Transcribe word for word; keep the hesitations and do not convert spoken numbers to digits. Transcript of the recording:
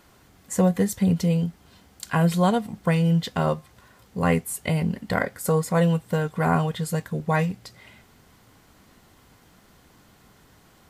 So with this painting, uh, there's a lot of range of lights and dark. So starting with the ground, which is like a white,